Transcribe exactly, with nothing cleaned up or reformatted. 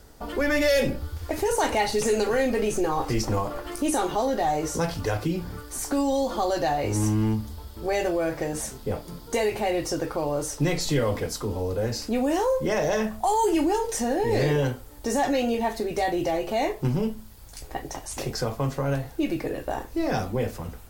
We begin! It feels like Ash is in the room, but he's not. He's not. He's on holidays. Lucky ducky. School holidays. Mm. We're the workers. Yep. Dedicated to the cause. Next year I'll get school holidays. You will? Yeah. Oh, you will too? Yeah. Does that mean you have to be daddy daycare? Mm-hmm. Fantastic. Kicks off on Friday. You'd be good at that. Yeah, we have fun.